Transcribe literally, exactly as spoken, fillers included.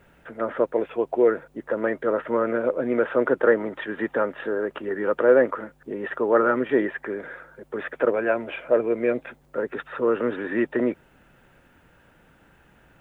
não só pela sua cor e também pela sua animação, que atrai muitos visitantes aqui a Vila Praia de Âncora. E é isso que aguardamos, é isso que é por isso que trabalhamos arduamente para que as pessoas nos visitem.